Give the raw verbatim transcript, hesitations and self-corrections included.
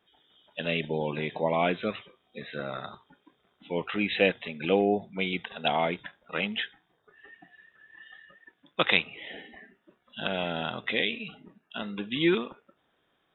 enable the equalizer. Is uh, for tree setting low, mid and high range. Okay, uh, okay, and the view